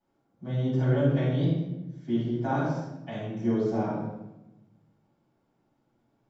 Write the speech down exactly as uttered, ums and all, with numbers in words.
Mediterranean Penne Fajitas and Gyoza